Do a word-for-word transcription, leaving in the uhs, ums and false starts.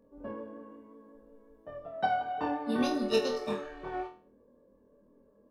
夢に出てきた。